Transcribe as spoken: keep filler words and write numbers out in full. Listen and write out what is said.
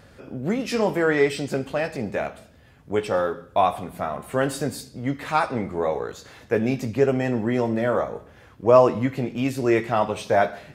Regional variations in planting depth, which are often found. For instance, you cotton growers that need to get them in real narrow. Well, you can easily accomplish that